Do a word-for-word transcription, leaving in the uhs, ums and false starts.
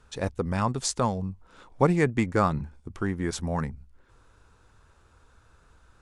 at the mound of stone what he had begun the previous morning.